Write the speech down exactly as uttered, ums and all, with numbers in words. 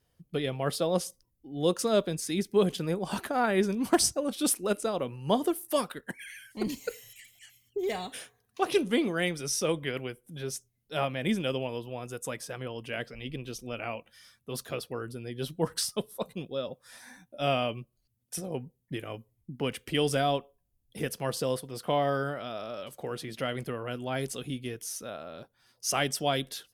But yeah, Marcellus looks up and sees Butch, and they lock eyes, and Marcellus just lets out a motherfucker. Yeah. Fucking Ving Rhames is so good with just, oh man, he's another one of those ones that's like Samuel L. Jackson. He can just let out those cuss words, and they just work so fucking well. Um, so, you know, Butch peels out, hits Marcellus with his car. Uh, of course, he's driving through a red light, so he gets uh, sideswiped